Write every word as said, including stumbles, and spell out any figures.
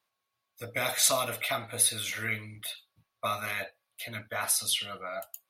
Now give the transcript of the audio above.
The backside of campus is ringed by the Kennebecasis River.